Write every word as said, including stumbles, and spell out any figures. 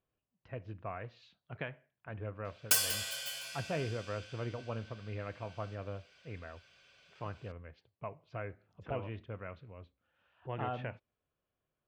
Ted's advice. Okay. And whoever else sent them in. I say whoever else because I've only got one in front of me here and I can't find the other email. Find the other missed. Oh, so apologies to whoever else it was. While you're um, chef.